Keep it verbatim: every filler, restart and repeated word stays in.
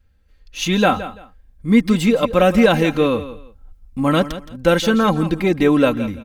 शीला, मी तुझी अपराधी आहे ग, म्हणत दर्शना हुंदके देऊ लागली.